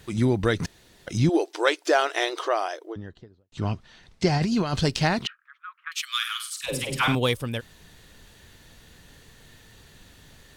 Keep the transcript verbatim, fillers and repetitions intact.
You will break you will break down and cry when your kid is like, you want, Daddy, you want to play catch? There's no catch in my house. It's going to take time away from their...